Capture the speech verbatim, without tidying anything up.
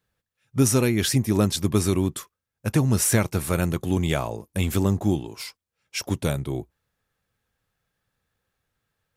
Das areias cintilantes de Bazaruto até uma certa varanda colonial em Vilanculos, escutando